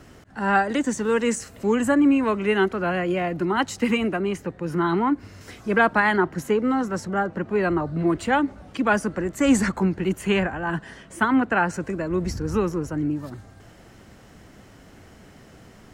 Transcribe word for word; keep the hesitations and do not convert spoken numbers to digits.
Uh, letos je bilo res ful zanimivo, glede na to, da je domač teren, da mesto poznamo. Je bila pa ena posebnost, da so bila prepovedana območja, ki pa so precej zakomplicirala samo traso, tako da je bilo v bistvu zelo, zelo zanimivo.